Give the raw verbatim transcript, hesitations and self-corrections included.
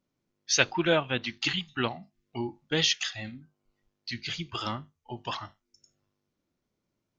Sa couleur va du gris-blanc au beige crème, du gris-brun au brun.